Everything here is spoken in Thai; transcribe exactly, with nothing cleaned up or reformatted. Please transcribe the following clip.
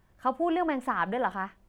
เขาพูดเรื่องแมงสาบด้วยเหรอคะ